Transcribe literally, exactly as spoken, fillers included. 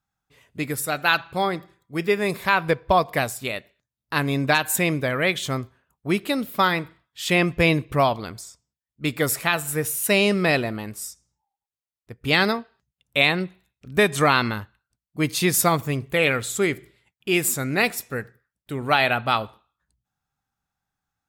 because at that point, we didn't have the podcast yet. And in that same direction, we can find Champagne Problems, because it has the same elements, the piano and the drama, which is something Taylor Swift is an expert to write about.